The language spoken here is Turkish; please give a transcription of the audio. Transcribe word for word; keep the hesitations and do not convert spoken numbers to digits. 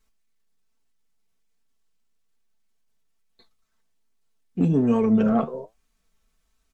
Bilmiyorum ya.